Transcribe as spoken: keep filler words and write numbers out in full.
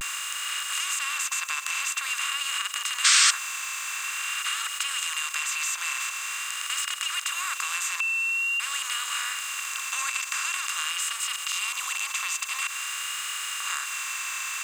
This asks about the history of how you happen to know her. How do you know Bessie Smith? This could be rhetorical, as in, really know her? Or it could imply a sense of genuine interest in her.